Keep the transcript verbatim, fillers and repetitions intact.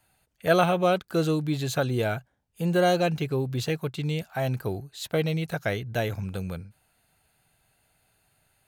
एलाहाबाद गोजौ बिजिरसालिया इन्दिरा गान्धीखौ बिसायख'थिनि आयेनखौ सिफायनायनि थाखाय दाय हमदोंमोन।